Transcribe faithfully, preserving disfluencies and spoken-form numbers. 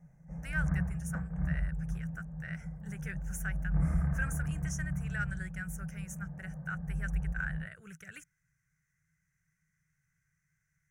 Det är alltid ett intressant eh, paket att eh, lägga ut på sajten. För de som inte känner till löneligan så kan jag ju snabbt berätta att det helt enkelt är eh, olika listor